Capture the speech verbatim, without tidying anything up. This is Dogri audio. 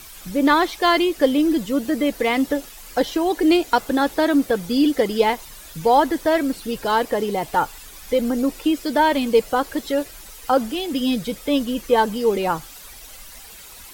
विनाशकारी कलिंग जुद्ध दे परैंत्त अशोक ने अपना धर्म तब्दील करियै बौद्ध धर्म स्वीकार करी लैता ते मनुक्खी सुधारें दे पक्ख च अग्गें दियें जित्तें गी त्यागी ओड़ेआ।